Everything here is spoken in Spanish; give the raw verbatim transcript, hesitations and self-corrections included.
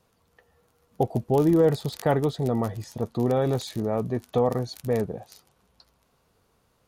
Ocupó diversos cargos en la magistratura de la ciudad de Torres Vedras.